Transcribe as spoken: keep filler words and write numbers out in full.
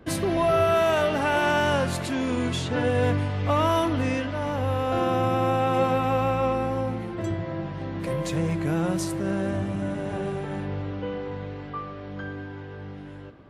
This world has to share only love can take us there.